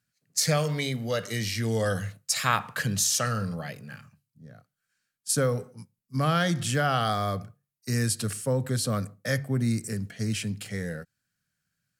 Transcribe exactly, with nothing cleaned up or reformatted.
tell me what is your top concern right now? Yeah. So my job is to focus on equity in patient care.